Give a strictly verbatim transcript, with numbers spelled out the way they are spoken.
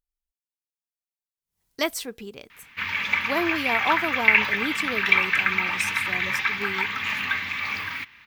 Let's repeat it. When we are overwhelmed and need to regulate our nervous systems, we